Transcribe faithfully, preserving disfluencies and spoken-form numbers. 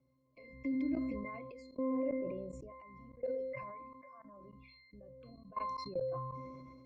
El título final es una referencia al libro de Carly Connolly "La tumba quieta".